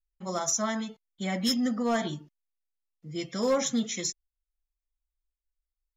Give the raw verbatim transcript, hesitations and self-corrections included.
волосами и обидно говорит: «Витошничество».